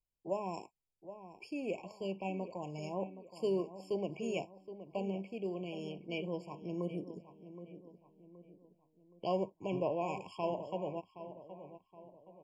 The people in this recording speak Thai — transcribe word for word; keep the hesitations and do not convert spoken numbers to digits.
ว่าพี่อ่ะเคยไปมาก่อนแล้วคือคือเหมือนพี่อ่ะตอนนั้นพี่ดูในในโทรศัพท์ในมือถือแล้วมันบอกว่าเขาเขาบอกว่า